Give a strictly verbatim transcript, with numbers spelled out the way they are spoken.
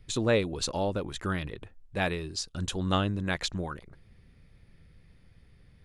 Delay was all that was granted, that is, until nine the next morning.